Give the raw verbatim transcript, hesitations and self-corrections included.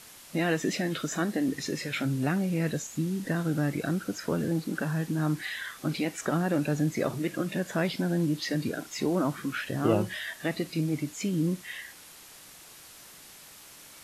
Ja, das ist ja interessant, denn es ist ja schon lange her, dass Sie darüber die Antrittsvorlesung gehalten haben. Und jetzt gerade, und da sind Sie auch Mitunterzeichnerin, gibt es ja die Aktion auch vom Stern, ja. Rettet die Medizin.